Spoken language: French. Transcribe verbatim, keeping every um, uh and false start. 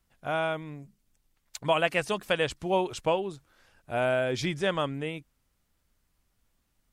Euh, bon, la question qu'il fallait que je pose, euh, j'ai dit à m'emmener